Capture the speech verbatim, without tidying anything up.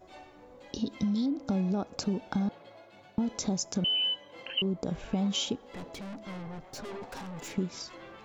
It meant a lot to us, more testament to the friendship between our two countries.